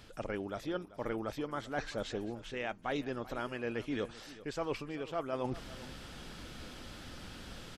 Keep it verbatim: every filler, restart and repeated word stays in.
regulación o regulación más laxa según sea Biden o Trump el elegido. Estados Unidos ha hablado